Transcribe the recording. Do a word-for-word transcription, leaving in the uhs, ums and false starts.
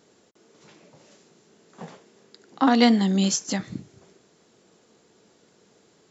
але на месте